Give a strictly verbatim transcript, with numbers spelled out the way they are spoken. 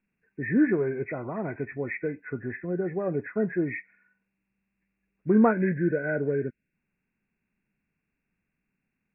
Because usually, it's ironic, it's what State traditionally does well. In the trenches, we might need you to add weight